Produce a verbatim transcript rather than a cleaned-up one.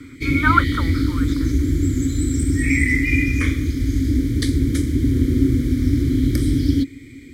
You know it's all foolishness.